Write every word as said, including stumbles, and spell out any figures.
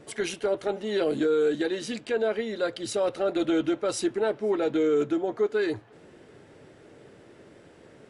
Ce que j'étais en train de dire, il y, y a les îles Canaries là, qui sont en train de, de, de passer plein pot là, de, de mon côté.